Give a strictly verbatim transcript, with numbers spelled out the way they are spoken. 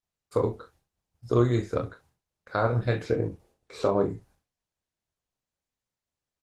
ffowc, ddwyieithog, carn hedryn, lloi.